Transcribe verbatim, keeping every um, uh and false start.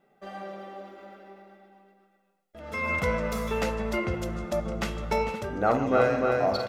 நம்ம